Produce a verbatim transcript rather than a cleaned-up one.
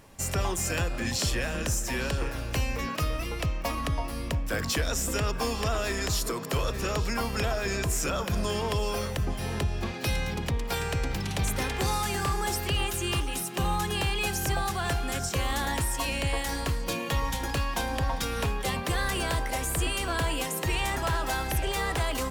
Остался без счастья. Так часто бывает, что кто-то влюбляется вновь. С тобою мы встретились, поняли все в одночасье. Такая красивая с первого взгляда любовь.